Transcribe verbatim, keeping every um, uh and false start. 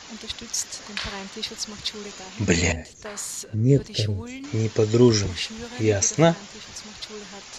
unterstützt den Verein Tierschutz macht Schule dahingehend, dass für die Schulen Broschüre, die der Verein Tierschutz macht Schule hat,